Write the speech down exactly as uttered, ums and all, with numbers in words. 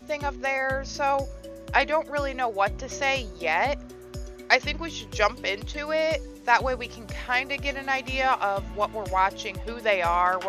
thing of theirs, so I don't really know what to say yet. I think we should jump into it. That way we can kind of get an idea of what we're watching, who they are,